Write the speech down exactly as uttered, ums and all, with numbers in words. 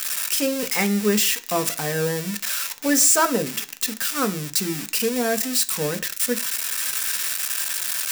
King Anguish of Ireland was summoned to come to King Arthur's court for